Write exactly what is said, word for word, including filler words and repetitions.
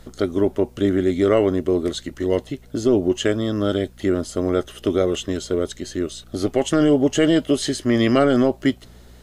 група привилегировани български пилоти за обучение на реактивен самолет в тогавашния Съветски съюз. Започнали обучението си с минимален опит